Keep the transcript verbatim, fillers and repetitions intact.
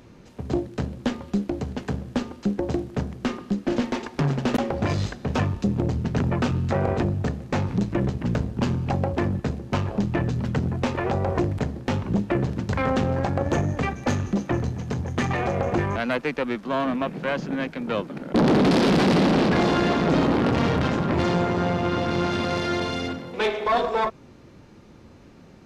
And I think they'll be blowing them up faster than they can build them. Make both